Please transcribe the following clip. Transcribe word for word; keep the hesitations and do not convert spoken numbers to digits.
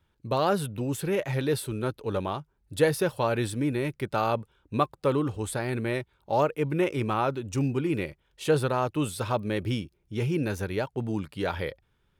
بعض دوسرے اہل سنت علماء جیسے خوارزمی نے کتاب مقتل الحسین میں اور ابن عماد جنبلی نے شذرات الذھب میں بھی یہی نظریہ قبول کیا ہے۔